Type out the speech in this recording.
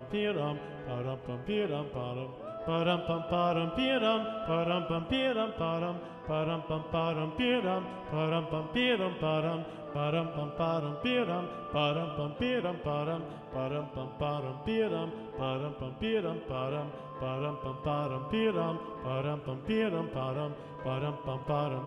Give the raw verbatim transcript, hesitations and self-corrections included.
Piram, param pam piram param, param pam param piram, param pam piram param, param pam param piram, param pam piram param, param pam param piram, param pam piram param, param pam param piram, param pam piram param, param pam param piram, param pam piram param, param pam param